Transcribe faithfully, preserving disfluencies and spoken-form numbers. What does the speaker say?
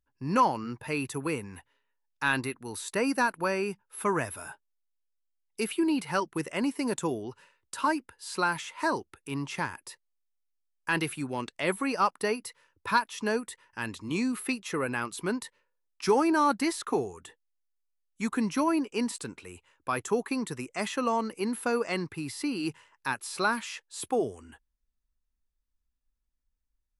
non-pay to win, and it will stay that way forever. If you need help with anything at all, type slash help in chat. And if you want every update, patch note, and new feature announcement, join our Discord. You can join instantly by talking to the Echelon Info N P C at slash spawn.